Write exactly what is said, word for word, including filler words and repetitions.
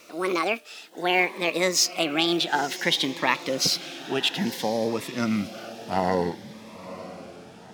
one another, where there is a range of Christian practice which can fall within uh,